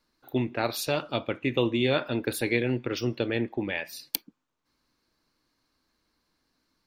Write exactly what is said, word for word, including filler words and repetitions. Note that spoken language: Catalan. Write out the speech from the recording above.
comptar-se a partir del dia en què s'hagueren presumptament comès.